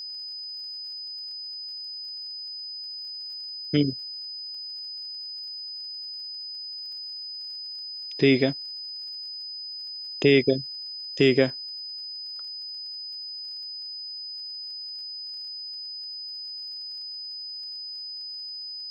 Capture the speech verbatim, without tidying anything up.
हम्म। ठीक है। ठीक है। ठीक है।